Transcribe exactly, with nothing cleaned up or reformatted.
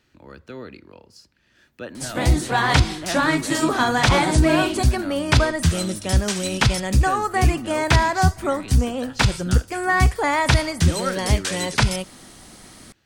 or authority roles. But no. Friends right, trying to holler at me, checking me, but his game is kinda weak, and I know that he cannot approach me, cause I'm looking like class and he's looking like trash.